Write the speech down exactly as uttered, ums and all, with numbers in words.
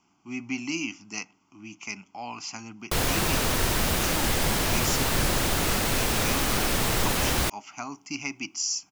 We believe that we can all celebrate living through of healthy habits.